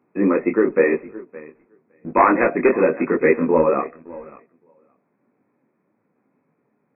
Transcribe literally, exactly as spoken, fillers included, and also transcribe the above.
using my secret base. Bond has to get to that secret base and blow it up.